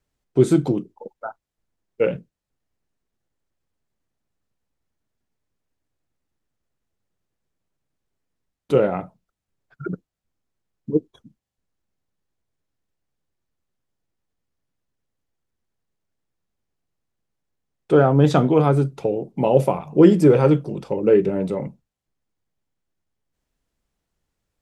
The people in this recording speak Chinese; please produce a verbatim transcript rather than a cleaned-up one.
不是骨头的。对，对啊，对啊，没想过它是头毛发，我一直以为它是骨头类的那种。